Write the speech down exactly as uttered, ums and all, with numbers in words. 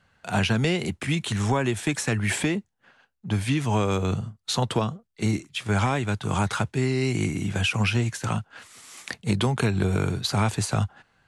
à jamais, et puis qu'il voit l'effet que ça lui fait de vivre euh, sans toi. Et tu verras, il va te rattraper, et il va changer, et cetera. Et donc, elle, euh, Sarah fait ça.